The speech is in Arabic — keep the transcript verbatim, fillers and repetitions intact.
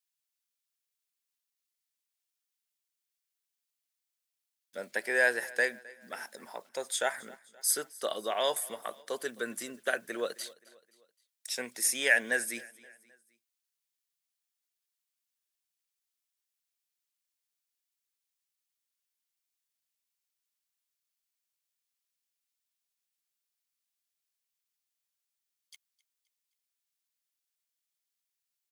فانت كده هتحتاج مح- محطات شحن ست اضعاف محطات البنزين بتاعت دلوقتي عشان تسيع الناس دي.